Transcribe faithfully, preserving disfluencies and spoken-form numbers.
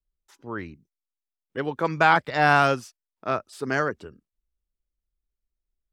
freed. It will come back as a Samaritan.